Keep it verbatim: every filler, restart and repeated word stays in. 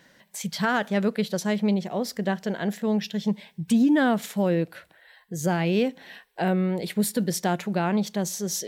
Zitat, ja wirklich, das habe ich mir nicht ausgedacht, in Anführungsstrichen, Dienervolk sei. Ähm, ich wusste bis dato gar nicht, dass es